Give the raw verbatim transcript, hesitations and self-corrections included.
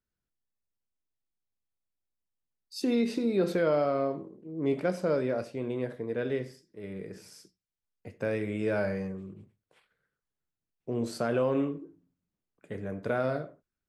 Sí, sí, o sea, mi casa, diga, así en líneas generales, es, está dividida en un salón, que es la entrada,